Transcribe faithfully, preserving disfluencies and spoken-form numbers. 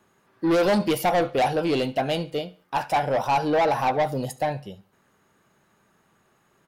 Luego empieza a golpearlo violentamente hasta arrojarlo a las aguas de un estanque.